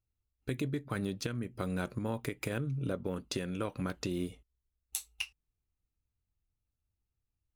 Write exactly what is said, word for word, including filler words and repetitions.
Pe gibi kwanyo jami pa ngat mo keken labongo tyen lok matir.